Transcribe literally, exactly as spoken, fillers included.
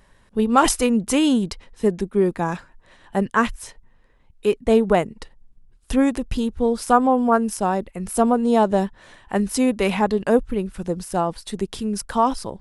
"We must indeed," said the Gruagach, and at it they went, through the people, some on one side and some on the other, and soon they had an opening for themselves to the king's castle.